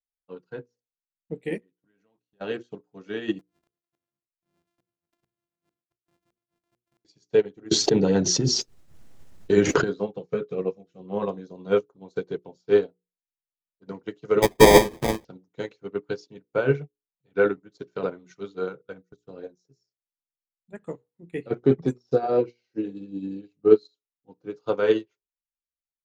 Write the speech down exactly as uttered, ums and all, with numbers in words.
retraite OK. et tous les gens qui arrivent sur le projet, ils le système et tout le système d'Ariane six et je présente en fait euh, leur fonctionnement, leur mise en œuvre, comment ça a été pensé. Et donc l'équivalent de PowerPoint, c'est un bouquin qui fait à peu près six mille pages. Et là, le but, c'est de faire la même chose, euh, la même chose sur Ariane six. D'accord, OK. À côté de ça, je suis, je bosse en télétravail